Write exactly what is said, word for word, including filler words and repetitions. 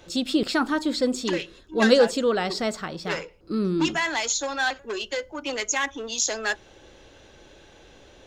G P 向他去申请，我没有记录来筛查一下。嗯，一般来说呢，有一个固定的家庭医生呢。